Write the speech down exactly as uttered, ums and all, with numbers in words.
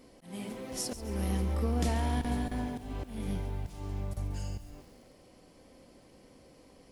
Solo e ancora